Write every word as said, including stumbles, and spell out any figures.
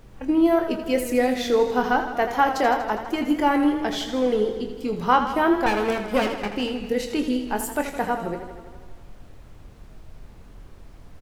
Cornea इत्यस्य शोभः तथा च अत्यधिकानि अश्रूणि इत्युभाभ्यां कारणाभ्याम् अपि दृष्टिः अस्पष्टः भवेत्।